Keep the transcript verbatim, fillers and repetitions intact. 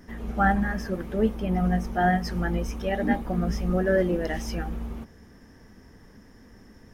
Juana Azurduy tiene una espada en su mano izquierda como símbolo de liberación.